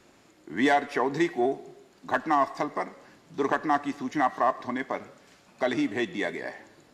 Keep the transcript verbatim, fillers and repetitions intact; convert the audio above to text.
We are Chaudhary को घटनास्थल पर दुर्घटना की सूचना प्राप्त होने पर कल ही भेज दिया गया है।